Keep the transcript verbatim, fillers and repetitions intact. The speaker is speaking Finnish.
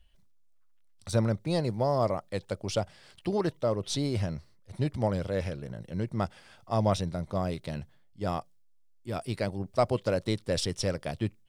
semmoinen pieni vaara, että kun sä tuudittaudut siihen, että nyt mä olin rehellinen ja nyt mä avasin tämän kaiken ja, ja ikään kuin taputtelet itseäsi siitä selkää, että nyt,